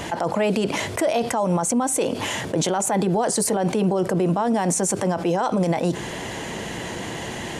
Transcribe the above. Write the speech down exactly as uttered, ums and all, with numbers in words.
atau kredit ke akaun masing-masing. Penjelasan dibuat susulan timbul kebimbangan sesetengah pihak mengenai